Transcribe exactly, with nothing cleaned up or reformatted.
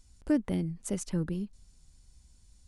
"Good then," says Toby.